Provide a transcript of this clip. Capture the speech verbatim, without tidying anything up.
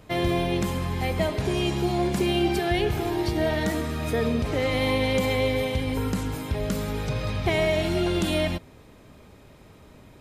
海岛的公进追功成怎退？